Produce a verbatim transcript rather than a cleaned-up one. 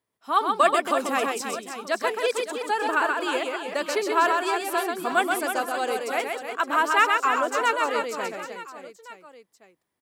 हम बड्ड खौंझाइत छी जखन किछु उत्तर भारतीय दक्षिण भारतीय संग घमंड सँ गप्प करैत छथि आ भाषाक आलोचना करैत छथि।